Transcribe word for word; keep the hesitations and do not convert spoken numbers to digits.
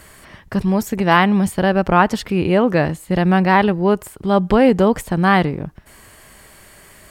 kad mūsų gyvenimas yra beprotiškai ilgas ir jame gali būti labai daug scenarijų.